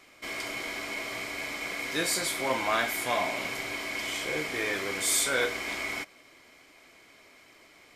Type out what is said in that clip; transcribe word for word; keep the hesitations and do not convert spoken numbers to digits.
This is for my phone. Should be able to sit